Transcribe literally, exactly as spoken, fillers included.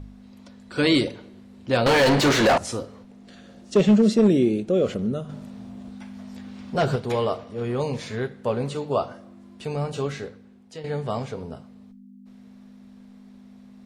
可以，两个人就是两次。健身中心里都有什么呢？那可多了，有游泳池、保龄球馆、乒乓球室、健身房什么的。